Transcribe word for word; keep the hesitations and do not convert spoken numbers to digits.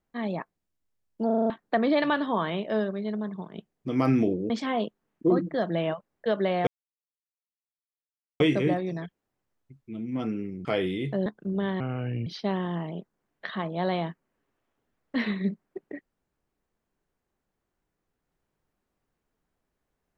ใช่อ่ะงูแต่ไม่ใช่น้ำมันหอยเออไม่ใช่น้ำมันหอยน้ำมันหมูไม่ใช่โอ้อุ้ยยเกือบแล้วเกือบแล้วเกือบเฮ้ยเฮ้ยแล้วอยู่นะน้ำมันไข่เออไม่ใช่ใช่ไข่อะไรอ่ะ